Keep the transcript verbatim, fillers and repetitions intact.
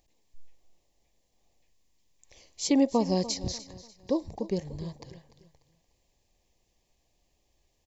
семипалатинск дом губернатора